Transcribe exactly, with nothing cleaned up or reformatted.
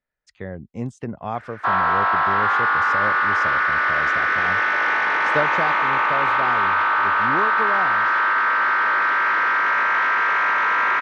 Secure an instant offer from a local dealership or sell it yourself on cars dot com. Start tracking your car's value with your garage.